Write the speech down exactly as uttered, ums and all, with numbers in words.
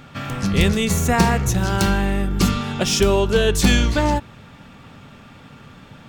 In these sad times, a shoulder to rest.